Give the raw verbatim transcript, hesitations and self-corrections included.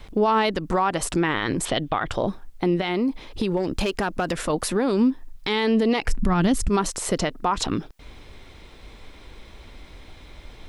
"Why, the broadest man," said Bartle, "and then he won't take up other folks' room, and the next broadest must sit at bottom."